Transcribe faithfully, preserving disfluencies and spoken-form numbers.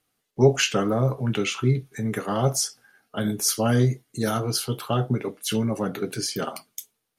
Burgstaller unterschrieb in Graz einen Zwei-Jahres-Vertrag mit Option auf ein drittes Jahr.